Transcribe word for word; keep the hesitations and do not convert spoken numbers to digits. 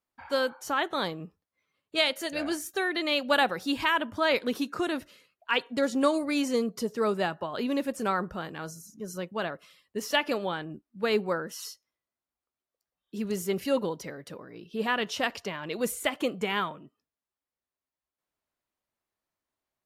the sideline. Yeah, it's yeah. it was third and eight, whatever. He had a player. Like, he could have... I There's no reason to throw that ball, even if it's an arm punt. I was, was like, whatever. The second one, way worse. He was in field goal territory. He had a check down. It was second down.